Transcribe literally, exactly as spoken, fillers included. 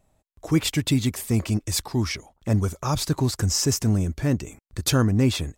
Quick strategic thinking is crucial, and with obstacles consistently impending, determination